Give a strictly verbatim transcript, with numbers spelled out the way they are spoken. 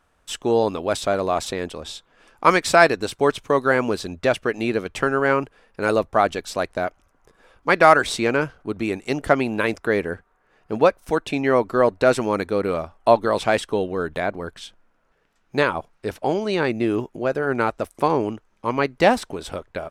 school on the west side of Los Angeles. I'm excited. The sports program was in desperate need of a turnaround, and I love projects like that. My daughter, Sienna, would be an incoming ninth grader, and what fourteen-year-old girl doesn't want to go to a all-girls high school where her dad works? Now, if only I knew whether or not the phone on my desk was hooked up.